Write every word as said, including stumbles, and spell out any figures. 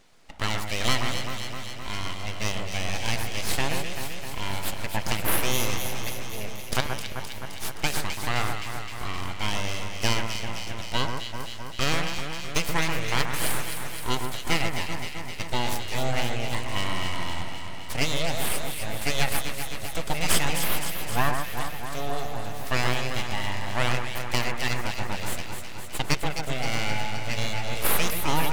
Pasti lebih kayak action seperti taksi space opera by John Paul and different maps of Canada because during three years three years two commissions work to find the right character in mathematics. Some people